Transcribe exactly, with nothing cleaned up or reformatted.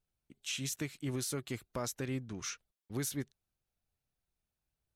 чистых и высоких пастырей душ, высвет...